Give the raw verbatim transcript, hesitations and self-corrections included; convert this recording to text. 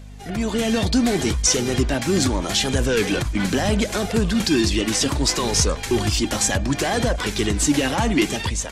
Lui aurait alors demandé si elle n'avait pas besoin d'un chien d'aveugle. Une blague un peu douteuse via les circonstances. Horrifié par sa boutade, après qu'Hélène Ségara lui ait appris ça.